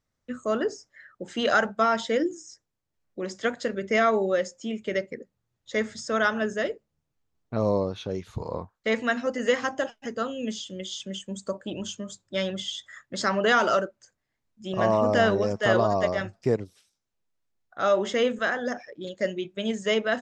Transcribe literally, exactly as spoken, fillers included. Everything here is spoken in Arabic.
خالص، وفيه اربع شيلز، والستراكشر بتاعه ستيل كده كده. شايف الصورة عاملة ازاي؟ اه شايفه اه. شايف منحوت ازاي؟ حتى الحيطان مش مش مش مستقيم، مش مش يعني مش مش عمودية على الأرض، دي اه منحوتة هي واخدة واخدة طالعة جنب. كيرف. اه، وشايف بقى ال- يعني كان بيتبني ازاي بقى